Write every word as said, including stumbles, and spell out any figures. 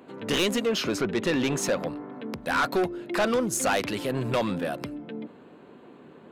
Drehen Sie den Schlüssel bitte links herum. Der Akku kann nun seitlich entnommen werden.